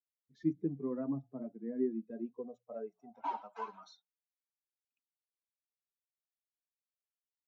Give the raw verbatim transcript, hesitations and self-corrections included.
Existen programas para crear y editar iconos para distintas plataformas.